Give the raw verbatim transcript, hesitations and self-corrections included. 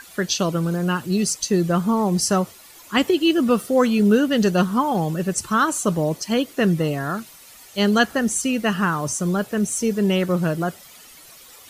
for children when they're not used to the home. So I think even before you move into the home, if it's possible, take them there and let them see the house and let them see the neighborhood. Let